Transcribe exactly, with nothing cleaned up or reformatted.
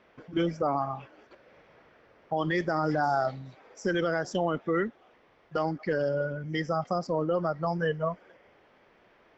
plus dans... On est dans la célébration un peu. Donc, euh, mes enfants sont là, ma blonde est là.